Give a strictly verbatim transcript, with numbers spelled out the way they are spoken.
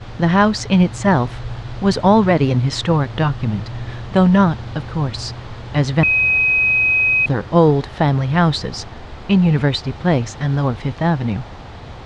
The house in itself was already an historic document, though not, of course, as other old family houses in University Place and Lower Fifth Avenue.